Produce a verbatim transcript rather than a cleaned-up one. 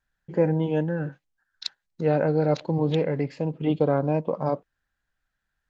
करनी है ना यार। अगर आपको मुझे एडिक्शन फ्री कराना है तो आप